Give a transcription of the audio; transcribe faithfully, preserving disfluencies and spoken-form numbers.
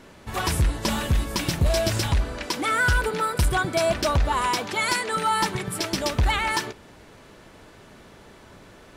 Now the months don't they go by, January to November.